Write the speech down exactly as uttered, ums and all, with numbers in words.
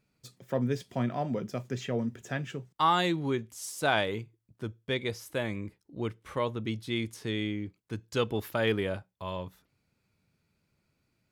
from this point onwards after showing potential? I would say the biggest thing would probably be due to the double failure of